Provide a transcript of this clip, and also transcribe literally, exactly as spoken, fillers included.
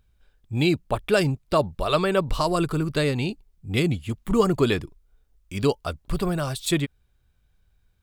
నీ పట్ల ఇంత బలమైన భావాలు కలుగుతాయని నేను ఎప్పుడూ అనుకోలేదు. ఇదో అద్భుతమైన ఆశ్చర్యం.